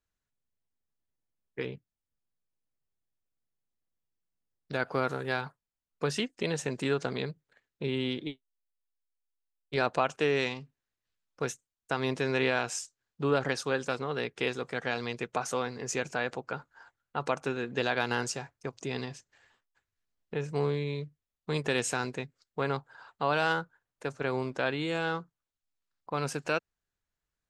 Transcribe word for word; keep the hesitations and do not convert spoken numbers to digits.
Ok, de acuerdo, ya. Pues sí, tiene sentido también. Y, y, y aparte, pues también tendrías dudas resueltas, ¿no? De qué es lo que realmente pasó en, en cierta época, aparte de, de la ganancia que obtienes. Es muy, muy interesante. Bueno, ahora te preguntaría, cuando se trata